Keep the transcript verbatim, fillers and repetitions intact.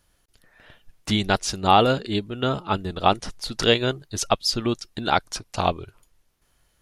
Die nationale Ebene an den Rand zu drängen, ist absolut inakzeptabel.